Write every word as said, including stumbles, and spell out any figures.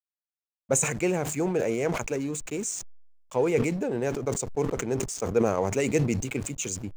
بس هتيجي لها في يوم من الايام هتلاقي يوز كيس قويه جدا ان هي تقدر تسبورتك ان انت تستخدمها، او هتلاقي جيت بيديك الفيتشرز دي.